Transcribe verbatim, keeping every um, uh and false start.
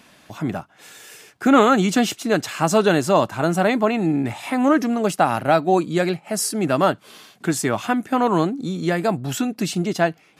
합니다. 그는 이천십칠 년 자서전에서 다른 사람이 벌인 행운을 줍는 것이다 라고 이야기를 했습니다만 글쎄요, 한편으로는 이 이야기가 무슨 뜻인지 잘